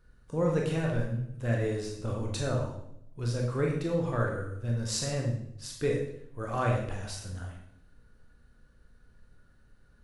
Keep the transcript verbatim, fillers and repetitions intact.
For the cabin, that is, the hotel, was a great deal harder than the sand spit where I had passed the night.